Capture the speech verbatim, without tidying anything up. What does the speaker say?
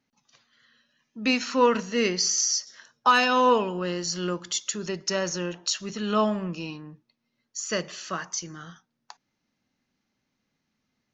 Before this, I always looked to the desert with longing, said Fatima.